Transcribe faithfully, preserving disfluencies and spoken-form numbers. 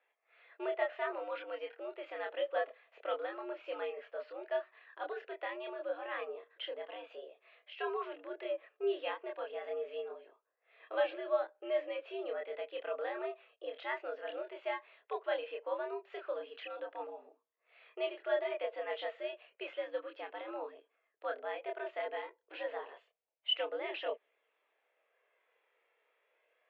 Ми так само можемо зіткнутися, наприклад, з проблемами в сімейних стосунках або з питаннями вигорання чи депресії, що можуть бути ніяк не пов'язані з війною. Важливо не знецінювати такі проблеми і вчасно звернутися по кваліфіковану психологічну допомогу. Не відкладайте це на часи після здобуття перемоги. Подбайте про себе вже зараз, щоб легше